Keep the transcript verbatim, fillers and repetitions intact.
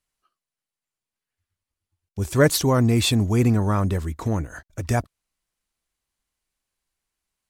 With threats to our nation waiting around every corner, adapt